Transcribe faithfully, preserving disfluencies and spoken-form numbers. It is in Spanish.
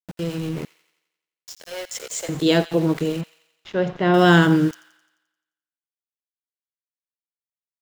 que sentía como que yo estaba